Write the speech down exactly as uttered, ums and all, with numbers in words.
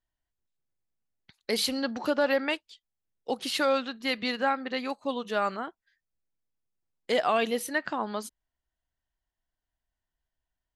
E şimdi bu kadar emek o kişi öldü diye birdenbire yok olacağına, e ailesine kalması